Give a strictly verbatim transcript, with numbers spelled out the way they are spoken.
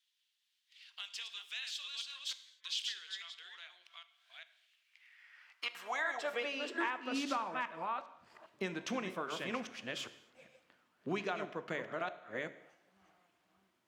Until the vessel is prepared, the Spirit's not poured out. If we're to be apostolic in the twenty-first century, we got to prepare.